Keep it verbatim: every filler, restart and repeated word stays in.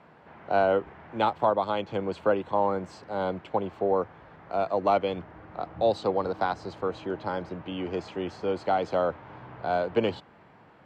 Uh, not far behind him was Freddie Collins, um, twenty-four eleven, uh, also one of the fastest first-year times in B U history. So those guys are uh, been a